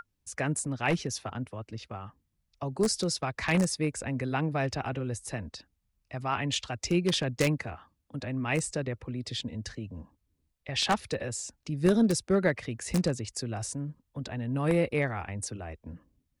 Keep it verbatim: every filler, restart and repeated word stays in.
des ganzen Reiches verantwortlich war. Augustus war keineswegs ein gelangweilter Adoleszent. Er war ein strategischer Denker und ein Meister der politischen Intrigen. Er schaffte es, die Wirren des Bürgerkriegs hinter sich zu lassen und eine neue Ära einzuleiten.